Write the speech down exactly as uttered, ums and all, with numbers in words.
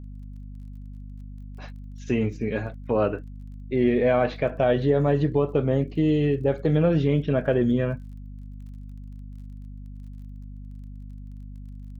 Sim, sim, é foda. E eu acho que a tarde é mais de boa também, que deve ter menos gente na academia, né?